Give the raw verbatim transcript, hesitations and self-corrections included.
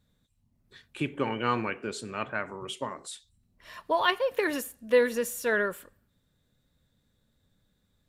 keep going on like this and not have a response. Well, I think there's there's this sort of